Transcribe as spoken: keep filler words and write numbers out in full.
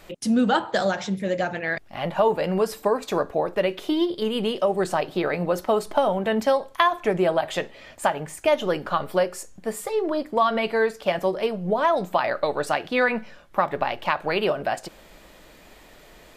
to move up the election for the governor. And Hoeven was first to report that a key E D D oversight hearing was postponed until after the election, citing scheduling conflicts. The same week, lawmakers canceled a wildfire oversight hearing prompted by a Cap Radio investigation.